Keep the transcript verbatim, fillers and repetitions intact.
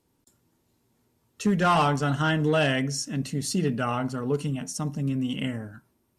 Two dogs on hind legs and two seated dogs are looking at something in the air.